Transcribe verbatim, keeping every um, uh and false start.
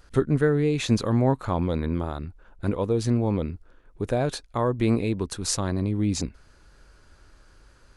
Certain variations are more common in man and others in woman, without our being able to assign any reason.